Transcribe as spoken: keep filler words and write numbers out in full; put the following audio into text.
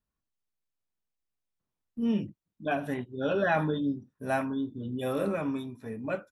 Ừ. Bạn phải nhớ là mình là mình phải nhớ là mình phải mất